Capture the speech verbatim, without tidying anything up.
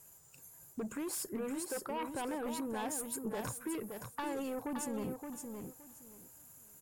De plus, le juste corps permet au gymnaste d'être plus aérodynamique.